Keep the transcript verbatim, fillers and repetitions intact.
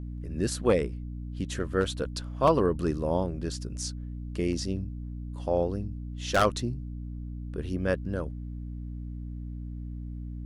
In this way, he traversed a tolerably long distance, gazing, calling, shouting, but he met no